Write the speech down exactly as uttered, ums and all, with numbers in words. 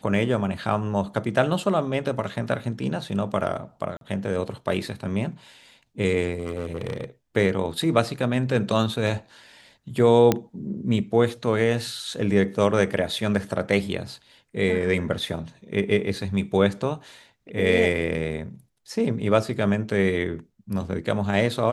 con ello manejamos capital no solamente para gente argentina, sino para, para gente de otros países también. Eh, pero sí, básicamente entonces yo, mi puesto es el director de creación de estrategias eh, de Ajá, inversión. E- e- ese es mi puesto. qué bien. Eh, sí, y básicamente nos dedicamos a eso.